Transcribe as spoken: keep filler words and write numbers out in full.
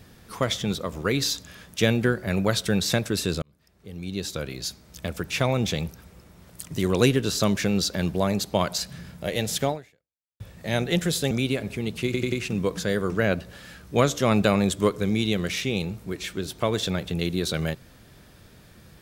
questions of race, gender, and Western centricism in media studies, and for challenging the related assumptions and blind spots uh, in scholarship. And interesting media and communication books I ever read was John Downing's book, The Media Machine, which was published in nineteen eighty, as I mentioned.